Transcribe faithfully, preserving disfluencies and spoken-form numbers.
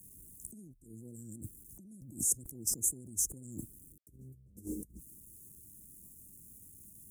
Autóvolán, a megbízható sofőriskola.